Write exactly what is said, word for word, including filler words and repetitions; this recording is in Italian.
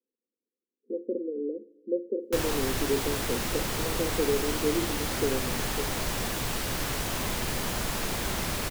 La formella mostra i fondamenti del concetto basato dell'individuazione.